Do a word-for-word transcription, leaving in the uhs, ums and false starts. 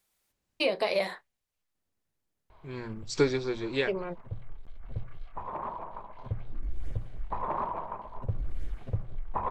Iya kak ya. Hmm, setuju, setuju. Iya. Gimana?